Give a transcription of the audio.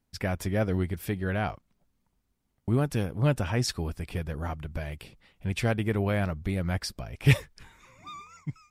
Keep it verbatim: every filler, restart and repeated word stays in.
got together, we could figure it out. We went to we went to high school with a kid that robbed a bank, and he tried to get away on a B M X bike.